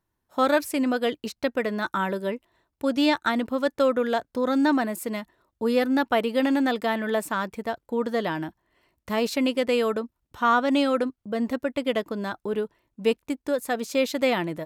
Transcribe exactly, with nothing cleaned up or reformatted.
Horror സിനിമകൾ ഇഷ്ടപ്പെടുന്ന ആളുകൾ പുതിയ അനുഭവത്തോടുള്ള തുറന്ന മനസ്സിന് ഉയർന്ന പരിഗണന നൽകാനുള്ള സാധ്യത കൂടുതലാണ്, ധൈഷണികതയോടും ഭാവനയോടും ബന്ധപ്പെട്ടുകിടക്കുന്ന ഒരു വ്യക്തിത്വ സവിശേഷതയാണിത്.